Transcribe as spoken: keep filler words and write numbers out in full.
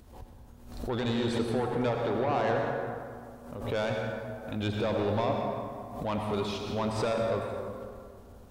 We're going to use the four conductor wire, okay, and just double them up. One for the sh one set of